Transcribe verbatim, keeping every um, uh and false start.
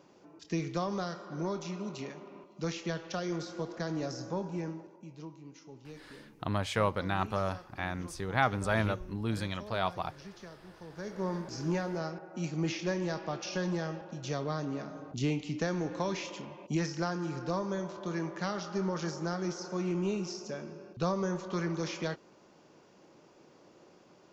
W tych domach młodzi ludzie doświadczają spotkania z Bogiem i drugim człowiekiem. I'm going to show up at Napa and see what happens. I end up losing in a playoff life. Życia duchowego, zmiana ich myślenia, patrzenia i działania. Dzięki temu Kościół jest dla nich domem, w którym każdy może znaleźć swoje miejsce. Domem, w którym doświadcza